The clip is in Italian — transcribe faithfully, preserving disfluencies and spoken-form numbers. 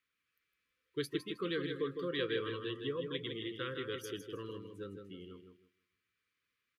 Questi piccoli agricoltori avevano degli obblighi militari verso il trono bizantino.